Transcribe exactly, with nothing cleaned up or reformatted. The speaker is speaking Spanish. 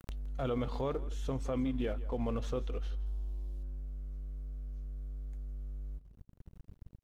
A lo mejor son familia como nosotros.